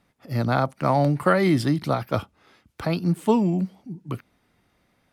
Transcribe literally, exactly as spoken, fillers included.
and I've gone crazy like a painting fool